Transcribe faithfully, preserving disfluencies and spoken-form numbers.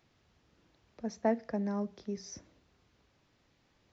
поставь канал кис